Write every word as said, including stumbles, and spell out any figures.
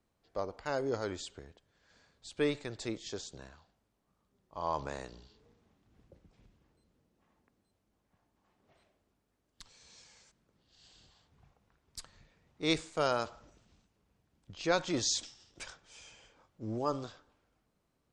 by the power of your Holy Spirit, speak and teach us now. Amen. If uh, Judges one